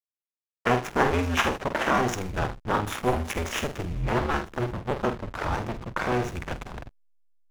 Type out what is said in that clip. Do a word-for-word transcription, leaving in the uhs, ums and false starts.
Als walisischer Pokalsieger nahm Swansea City mehrmals am Europapokal den Pokalsieger teil.